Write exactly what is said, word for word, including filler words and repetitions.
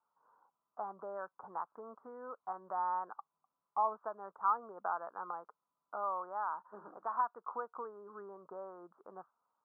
and they're connecting to, and then all of a sudden they're telling me about it, and I'm like, oh yeah, mm-hmm. like I have to quickly re-engage in the